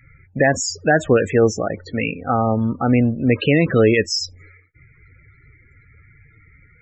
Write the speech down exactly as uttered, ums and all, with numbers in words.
That's that's what it feels like to me. Um, I mean, mechanically, it's